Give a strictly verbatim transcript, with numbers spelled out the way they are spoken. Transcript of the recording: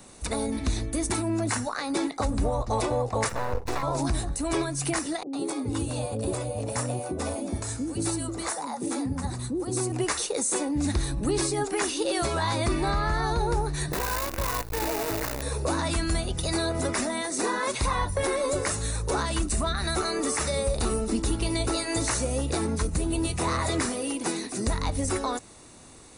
There's too much whining, oh, oh, oh, oh, oh, too much complaining, yeah, we should be laughing, we should be kissing, we should be here right now. Why you making other plans like habits? Why you trying to understand? You be kicking it in the shade and you're thinking you got it made. Life is gone.